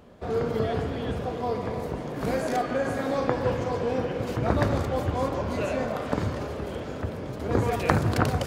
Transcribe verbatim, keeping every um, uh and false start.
Spokojnie. Presja, presja nogą do przodu. Na nogę podchodź, nic nie ma. Presja, presja.